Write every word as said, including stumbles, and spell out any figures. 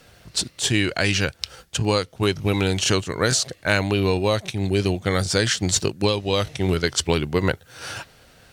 to, to Asia to work with women and children at risk, and we were working with organizations that were working with exploited women.